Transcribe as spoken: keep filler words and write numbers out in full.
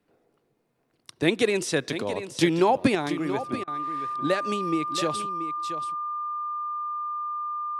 Then Gideon said to God, do not be angry with me. Let me make just